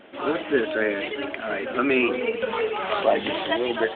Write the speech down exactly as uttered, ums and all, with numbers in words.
What's this right here? Alright, let me slide this a little bit.